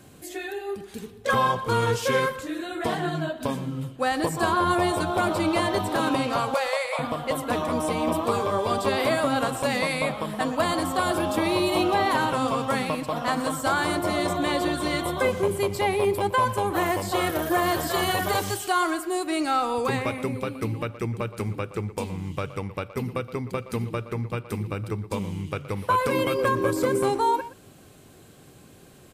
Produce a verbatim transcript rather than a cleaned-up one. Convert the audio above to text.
It's true. Don't push it to the red or the blue. When a star is approaching and it's coming our way, its spectrum seems bluer, won't you hear what I say? And when a star's retreating way out of range, and the scientist measures its frequency change, well, that's a redshift, redshift if the star is moving away. By reading numbers just so the